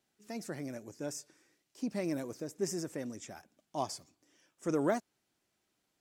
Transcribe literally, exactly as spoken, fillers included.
Thanks for hanging out with us. Keep hanging out with us. This is a family chat. Awesome. For the rest